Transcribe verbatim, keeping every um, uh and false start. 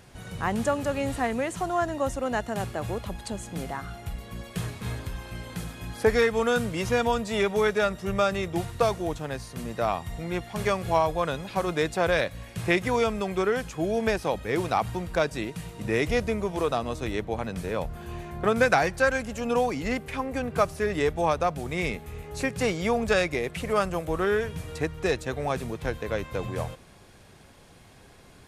안정적인 삶을 선호하는 것으로 나타났다고 덧붙였습니다. 세계일보는 미세먼지 예보에 대한 불만이 높다고 전했습니다. 국립환경과학원은 하루 네 차례 대기오염 농도를 좋음에서 매우 나쁨까지 네 개 등급으로 나눠서 예보하는데요. 그런데 날짜를 기준으로 일평균값을 예보하다 보니 실제 이용자에게 필요한 정보를 제때 제공하지 못할 때가 있다고요.